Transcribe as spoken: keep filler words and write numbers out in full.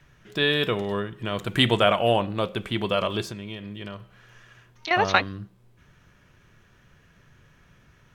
or, you know, the people that are on, not the people that are listening in, you know. Yeah, that's um, fine.